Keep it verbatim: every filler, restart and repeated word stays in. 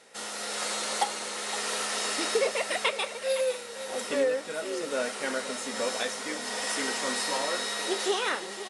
Can you lift it up so the camera can see both ice cubes? See which one's smaller? You can.